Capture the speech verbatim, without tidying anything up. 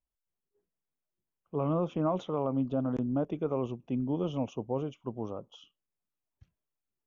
La nota final serà la mitjana aritmètica de les obtingudes en els supòsits proposats.